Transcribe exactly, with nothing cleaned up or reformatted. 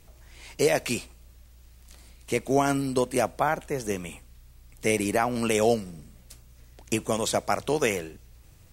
He aquí que cuando te apartes de mí, te herirá un león. Y cuando se apartó de él,